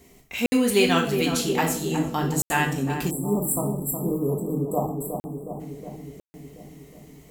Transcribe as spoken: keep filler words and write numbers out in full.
Who was Leonardo da Vinci as you understand him? Because